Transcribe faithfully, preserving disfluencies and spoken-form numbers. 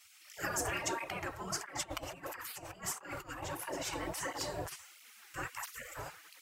I was graduating a postgraduate degree of F T V, so I college of physician and surgeons. That is the